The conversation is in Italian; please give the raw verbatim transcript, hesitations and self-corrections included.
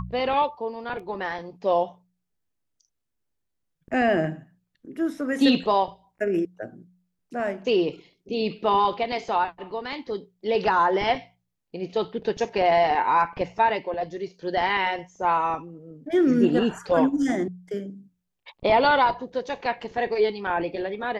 però con un argomento. Eh, giusto per Tipo, la vita. Dai. sì, tipo, che ne so, argomento legale, quindi to- tutto ciò che ha a che fare con la giurisprudenza, mh, Io il non ne capisco diritto. niente. E allora tutto ciò che ha a che fare con gli animali, che l'animale